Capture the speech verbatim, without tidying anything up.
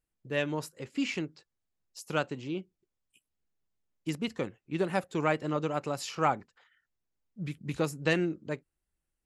the most efficient strategy is Bitcoin. You don't have to write another Atlas Shrugged, Be because then like